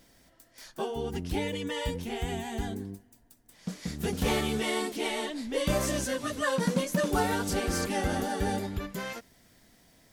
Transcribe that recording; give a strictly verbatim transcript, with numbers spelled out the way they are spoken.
Oh, the Candyman can. The Candyman can mixes it with love and makes the world taste good.